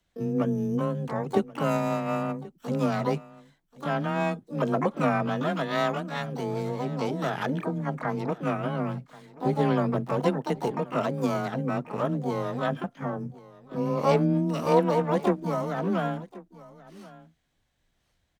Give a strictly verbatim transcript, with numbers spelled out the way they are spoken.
Mình nên tổ chức, ơ, ở nhà đi, cho nó mình là bất ngờ mà nếu mà ra quán ăn thì em nghĩ là ảnh cũng hông còn gì bất ngờ nữa rồi. Kiểu như là, mình tổ chức một cái tiệc bất ngờ ở nhà, anh mở cửa anh về cái anh hết hồn, thì em em em ở chung nhà với ảnh mà.